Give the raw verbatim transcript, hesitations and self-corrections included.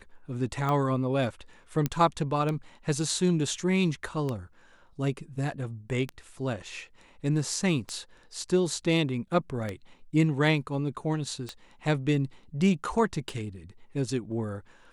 of the tower on the left, from top to bottom, has assumed a strange color, like that of baked flesh, and the saints, still standing upright in rank on the cornices, have been decorticated, as it were,